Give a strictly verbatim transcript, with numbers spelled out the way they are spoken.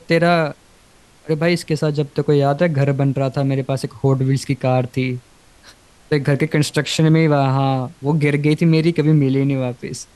तेरा। अरे भाई इसके साथ जब तक को याद है घर बन रहा था, मेरे पास एक हॉट व्हील्स की कार थी। तो घर के कंस्ट्रक्शन में ही वहाँ वो गिर गई थी मेरी, कभी मिली नहीं वापस।